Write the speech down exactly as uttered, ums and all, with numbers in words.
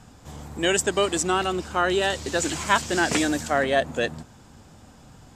Notice the boat is not on the car yet. It doesn't have to not be on the car yet, but